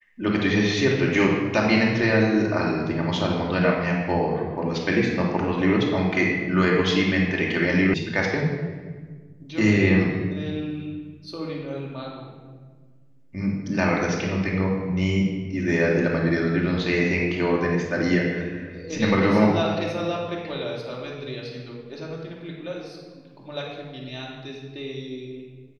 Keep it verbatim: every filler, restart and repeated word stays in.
Lo que tú dices es cierto. Yo también entré al, al, digamos, al mundo de Narnia por, por las pelis, no por los libros, aunque luego sí me enteré que había libros de Caspian. Yo me leí Eh, El sobrino del mago. mm, la verdad es que no tengo ni idea de la mayoría de los libros, no sé en qué orden estaría. Sin Eh, embargo, esa es como, la, esa es la precuela, esa vendría siendo. Esa no tiene película, es como la que viene antes de.